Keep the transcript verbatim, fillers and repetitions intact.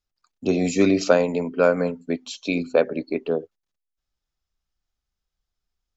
They usually find employment with steel fabricators.